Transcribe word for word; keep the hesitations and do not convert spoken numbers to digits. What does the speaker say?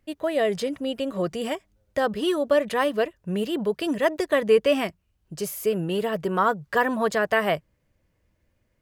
कोई urgent meeting होती है तभी उबर ड्राइवर मेरी बुकिंग रद्द कर देते हैं, जिससे मेरा दिमाग गर्म हो जाता है।